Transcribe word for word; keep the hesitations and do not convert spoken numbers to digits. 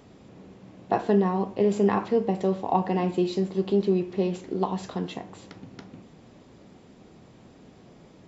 but for now it is an uphill battle for organisations looking to replace lost contracts